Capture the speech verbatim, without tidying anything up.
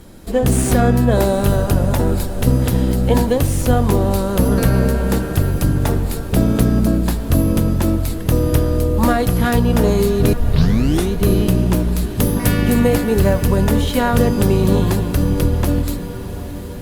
The sun in the summer my tiny lady, you make me laugh when you shout at me.